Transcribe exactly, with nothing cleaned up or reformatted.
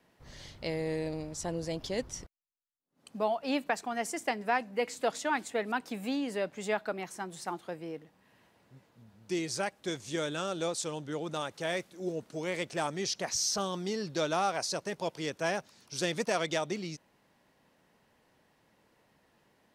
Euh, ça nous inquiète. Bon, Yves, parce qu'on assiste à une vague d'extorsion actuellement qui vise plusieurs commerçants du centre-ville. Des actes violents, là, selon le bureau d'enquête, où on pourrait réclamer jusqu'à cent mille dollars à certains propriétaires. Je vous invite à regarder les